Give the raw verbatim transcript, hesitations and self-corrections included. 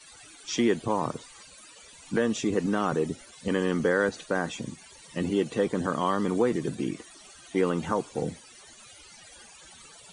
She had paused. Then she had nodded in an embarrassed fashion, and he had taken her arm and waited a beat, feeling helpful.